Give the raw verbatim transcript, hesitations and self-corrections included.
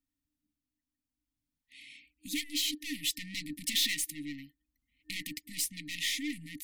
Я не считаю, что много путешествовала. Этот пусть небольшой, но